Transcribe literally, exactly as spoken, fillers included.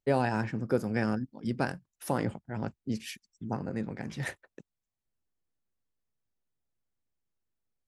料呀，什么各种各样的炒一拌放一会儿，然后一吃一棒的那种感觉。